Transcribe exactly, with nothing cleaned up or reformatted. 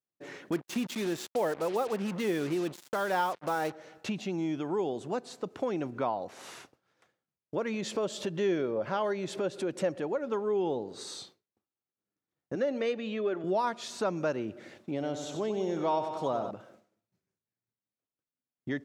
would teach you the sport, but what would he do? He would start out by teaching you the rules. What's the point of golf? What are you supposed to do? How are you supposed to attempt it? What are the rules? And then maybe you would watch somebody, you know, swinging a golf club. Your